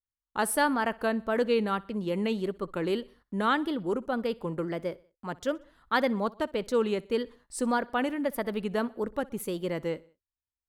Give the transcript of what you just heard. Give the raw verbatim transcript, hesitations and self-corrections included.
அஸ்ஸாம்-அரக்கன் படுகை நாட்டின் எண்ணெய் இருப்புக்களில் நான்கில் ஒரு பங்கைக் கொண்டுள்ளது மற்றும் அதன் மொத்த பெட்ரோலியத்தில் சுமார் பன்னிரண்டு சதவிகிதம் உற்பத்தி செய்கிறது.